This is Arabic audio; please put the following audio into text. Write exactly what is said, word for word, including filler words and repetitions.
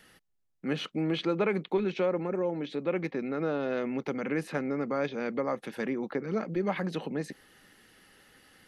مش مش لدرجة كل شهر مرة، ومش لدرجة ان انا متمرسها ان انا بقى بلعب في فريق وكده، لا بيبقى حجز خماسي.